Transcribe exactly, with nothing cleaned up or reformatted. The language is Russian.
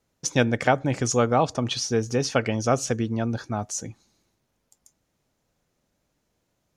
Неоднократно их излагал, в том числе здесь, в Организации Объединенных Наций.